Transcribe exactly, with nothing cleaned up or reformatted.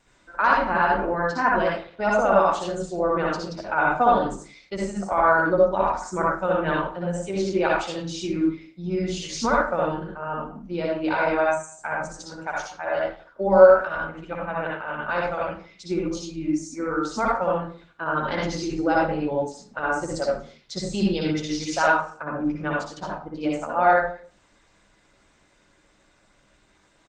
iPad or tablet, we also have options for mounting uh, phones. This is our Look Lock smartphone mount, and this gives you the option to use your smartphone um, via the iOS uh, system with Capture Pilot, or um, if you don't have an, an iPhone, to be able to use your smartphone um, and just use the web-enabled uh, system to see the images yourself. Um, you can mount to the top of the D S L R.